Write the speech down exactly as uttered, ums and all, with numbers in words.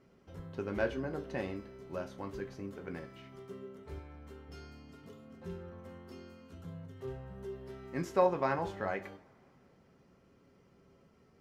To the measurement obtained, less one sixteenth of an inch. Install the vinyl strike.